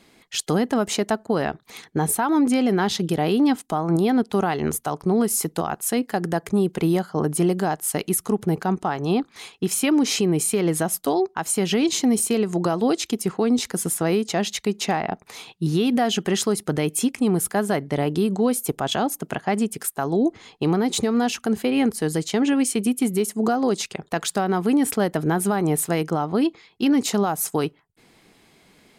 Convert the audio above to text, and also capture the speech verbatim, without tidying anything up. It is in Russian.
Что это вообще такое? На самом деле наша героиня вполне натурально столкнулась с ситуацией, когда к ней приехала делегация из крупной компании, и все мужчины сели за стол, а все женщины сели в уголочке тихонечко со своей чашечкой чая. Ей даже пришлось подойти к ним и сказать: «Дорогие гости, пожалуйста, проходите к столу, и мы начнем нашу конференцию. Зачем же вы сидите здесь в уголочке?» Так что она вынесла это в название своей главы и начала свой